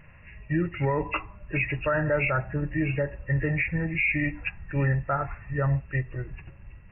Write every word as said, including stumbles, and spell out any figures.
Youth work is defined as activities that intentionally seek to impact young people.